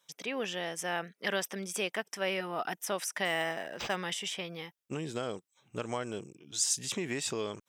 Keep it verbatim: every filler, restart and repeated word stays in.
Три уже за ростом детей. Как твое отцовское самоощущение? Ну, не знаю, нормально. С детьми весело.